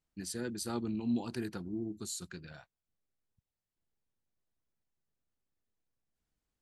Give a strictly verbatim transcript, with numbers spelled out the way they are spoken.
نساء بسبب ان امه قتلت ابوه، قصه كده يعني.